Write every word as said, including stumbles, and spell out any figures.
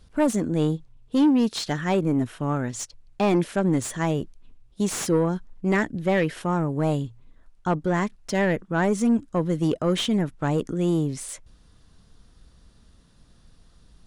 Presently he reached a height in the forest, and from this height he saw, not very far away, a black turret rising over the ocean of bright leaves.